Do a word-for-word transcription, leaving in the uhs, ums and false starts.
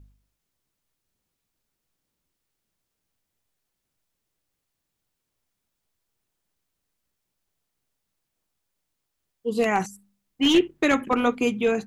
O sea, sí, pero por lo que yo